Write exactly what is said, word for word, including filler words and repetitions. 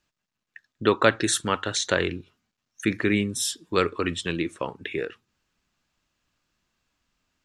Ducati-Smata-style figurines were originally found here.